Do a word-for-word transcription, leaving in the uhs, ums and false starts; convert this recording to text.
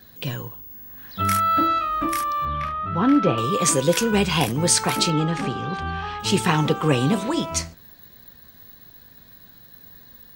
Go. One day, as the little red hen was scratching in a field, she found a grain of wheat.